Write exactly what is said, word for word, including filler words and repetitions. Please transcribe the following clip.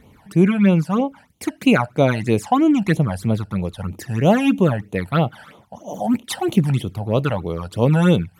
들으면서 특히 아까 이제 선우님께서 말씀하셨던 것처럼 드라이브 할 때가 엄청 기분이 좋다고 하더라고요. 저는